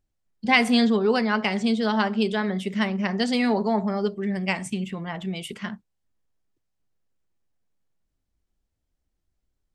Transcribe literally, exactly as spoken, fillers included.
不太清楚。如果你要感兴趣的话，可以专门去看一看。但是因为我跟我朋友都不是很感兴趣，我们俩就没去看。